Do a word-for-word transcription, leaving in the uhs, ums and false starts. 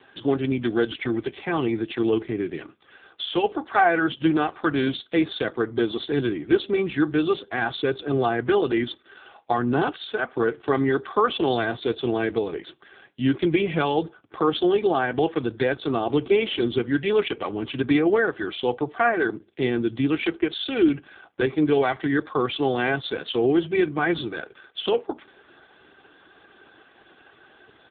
is going to need to register with the county that you're located in. Sole proprietors do not produce a separate business entity. This means your business assets and liabilities are not separate from your personal assets and liabilities. You can be held personally liable for the debts and obligations of your dealership. I want you to be aware, if you're a sole proprietor and the dealership gets sued, they can go after your personal assets. So always be advised of that. Sole